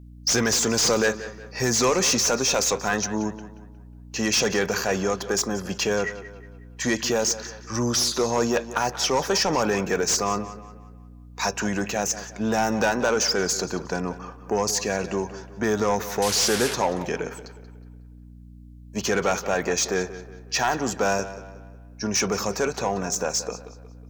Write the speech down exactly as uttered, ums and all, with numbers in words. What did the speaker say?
زمستون سال هزار و ششصد و شصت و پنج بود که یه شاگرد خیاط به اسم ویکر توی یکی از روستاهای اطراف شمال انگلستان پتویی رو که از لندن براش فرستاده بودن و باز کرد و بلا فاصله تا اون گرفت. ویکر بخت برگشته چند روز بعد جونشو به خاطر تا اون از دست داد.